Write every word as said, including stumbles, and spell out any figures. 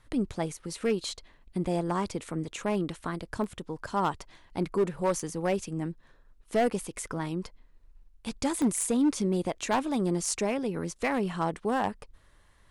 The place was reached, and they alighted from the train to find a comfortable cart and good horses awaiting them. Fergus exclaimed, "It doesn't seem to me that travelling in Australia is very hard work."